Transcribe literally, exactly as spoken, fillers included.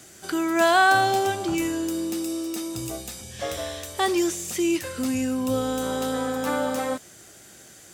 around you, and you'll see who you are.